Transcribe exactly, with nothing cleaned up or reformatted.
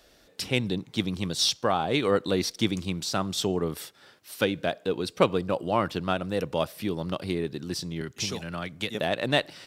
attendant giving him a spray, or at least giving him some sort of feedback that was probably not warranted. Mate, I'm there to buy fuel. I'm not here to listen to your opinion, sure. and I get yep. that. And that